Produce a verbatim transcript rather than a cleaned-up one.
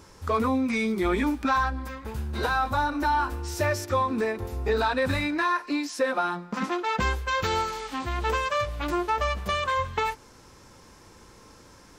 Con un niño y un plan, la banda se esconde en la neblina y se va.